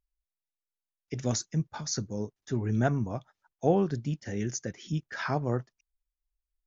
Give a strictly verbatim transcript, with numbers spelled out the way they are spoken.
It was impossible to remember all the details that he covered.